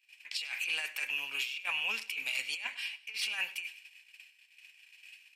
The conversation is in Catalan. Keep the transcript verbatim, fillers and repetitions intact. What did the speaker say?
I la tecnologia multimèdia és l'anti